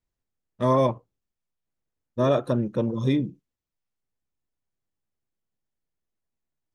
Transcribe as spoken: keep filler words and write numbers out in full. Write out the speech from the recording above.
اه لا لا، كان كان رهيب.